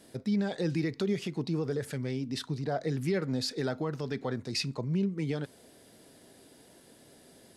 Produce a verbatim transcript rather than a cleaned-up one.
Latina, el directorio ejecutivo del F M I discutirá el viernes el acuerdo de cuarenta y cinco mil millones